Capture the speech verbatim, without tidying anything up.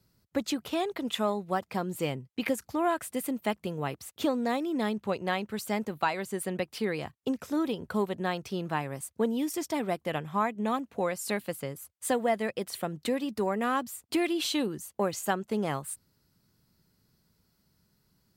But you can control what comes in, because Clorox disinfecting wipes kill ninety-nine point nine percent of viruses and bacteria, including covid nineteen virus, when used as directed on hard, non-porous surfaces. So whether it's from dirty doorknobs, dirty shoes, or something else,